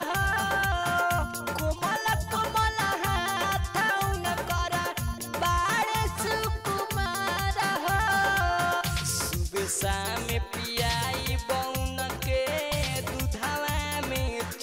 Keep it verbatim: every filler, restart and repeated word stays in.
कोमल कोमल हाथ उनकर बाड़े सुकुमार हो सुबह शाम पियाई बउन के दूधवा में